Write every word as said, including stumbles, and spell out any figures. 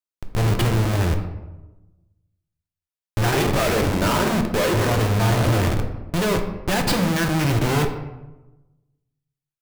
Nine out of nine? What? You know, that's a weird way to do it.